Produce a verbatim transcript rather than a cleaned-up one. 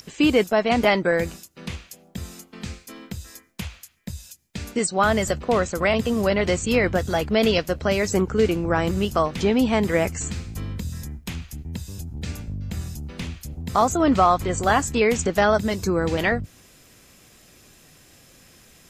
defeated by Vandenberg. Zwan is of course a ranking winner this year, but like many of the players including Ryan Meikle, Jimi Hendrix, also involved is last year's development tour winner.